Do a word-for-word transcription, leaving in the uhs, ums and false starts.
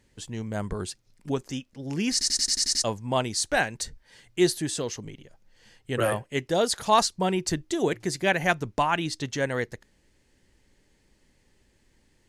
new members with the least of money spent is through social media. You know, right. It does cost money to do it because you got to have the bodies to generate the